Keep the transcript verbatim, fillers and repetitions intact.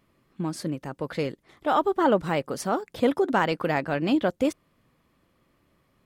म सुनिता पोखरेल र अब पालो भएको छ खेलकुदबारे कुरा गर्ने र त्यस